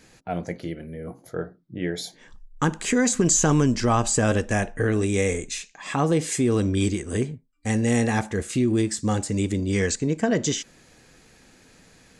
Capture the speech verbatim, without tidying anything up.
I don't think he even knew for years. I'm curious when someone drops out at that early age, how they feel immediately. And then after a few weeks, months, and even years, can you kind of just